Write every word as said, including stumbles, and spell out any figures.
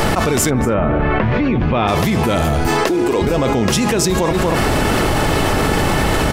Apresenta Viva a Vida, um programa com dicas e informações.